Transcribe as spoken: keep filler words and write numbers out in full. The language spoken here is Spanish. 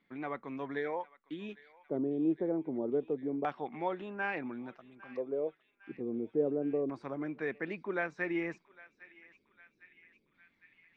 Molina va con doble O, y también en Instagram como Alberto-Molina, el Molina también con doble O, y pues donde estoy hablando no solamente de películas, series,